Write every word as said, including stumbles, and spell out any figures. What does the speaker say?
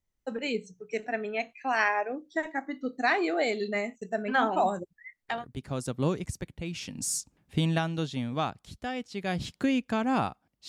sobre isso, porque pra mim é claro que a Capitu traiu ele, né? Você também Não. concorda? Because of low expectations. フィンランド人は期待値が低いから